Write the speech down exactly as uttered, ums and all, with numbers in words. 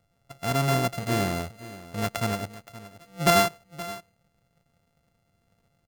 I don't know what to do. And I kind of